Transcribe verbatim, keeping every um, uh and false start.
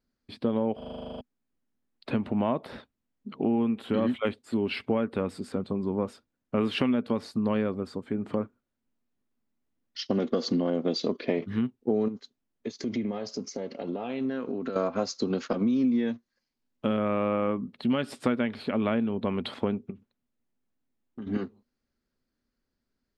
Ich dann auch Tempomat und ja, Mhm. vielleicht so Sportler-Assistent und sowas. Also schon etwas Neueres auf jeden Fall. Schon etwas Neueres, okay. Mhm. Und bist du die meiste Zeit alleine oder hast du eine Familie? Äh, die meiste Zeit eigentlich alleine oder mit Freunden. Mhm.